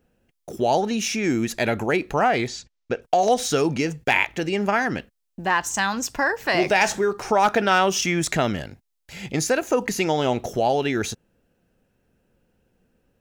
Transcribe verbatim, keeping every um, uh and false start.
quality shoes at a great price, but also give back to the environment. That sounds perfect. Well, that's where Crocodile's shoes come in. Instead of focusing only on quality or